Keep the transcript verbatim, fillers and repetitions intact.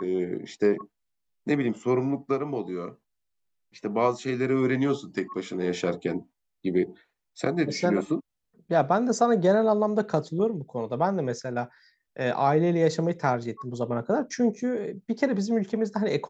e, işte ne bileyim sorumluluklarım oluyor. İşte bazı şeyleri öğreniyorsun tek başına yaşarken gibi. Sen ne Mesela düşünüyorsun? ya ben de sana genel anlamda katılıyorum bu konuda. Ben de mesela e, aileyle yaşamayı tercih ettim bu zamana kadar. Çünkü bir kere bizim ülkemizde hani